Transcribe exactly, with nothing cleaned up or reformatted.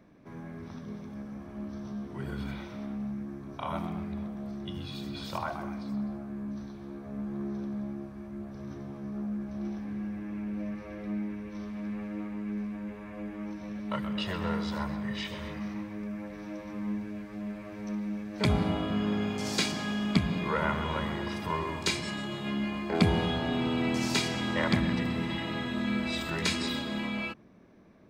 with uneasy silence. A killer's ambition. Rambling through empty streets.